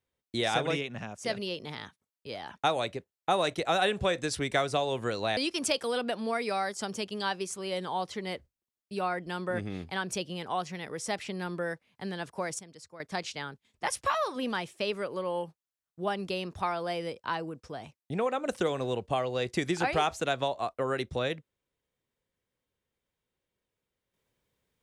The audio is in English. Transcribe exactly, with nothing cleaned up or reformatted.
Yeah, seventy-eight I like, and a half. seventy-eight yeah. and a half. Yeah. I like it. I like it. I, I didn't play it this week. I was all over it last. So you can take a little bit more yards. So I'm taking obviously an alternate yard number, mm-hmm. and I'm taking an alternate reception number, and then of course him to score a touchdown. That's probably my favorite little one game parlay that I would play. You know what? I'm going to throw in a little parlay too. These are, are props you? that I've all, uh, already played.